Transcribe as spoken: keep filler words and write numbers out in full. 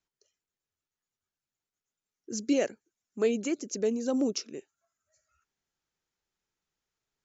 сбер мои дети тебя не замучили